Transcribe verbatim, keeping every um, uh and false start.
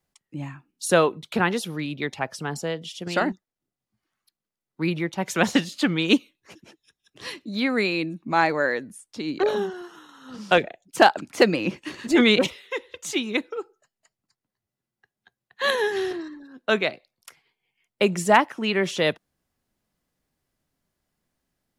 Yeah. So can I just read your text message to me? Sure. Read your text message to me. You read my words to you. Okay. To, to me. To me. To you. Okay. Exec leadership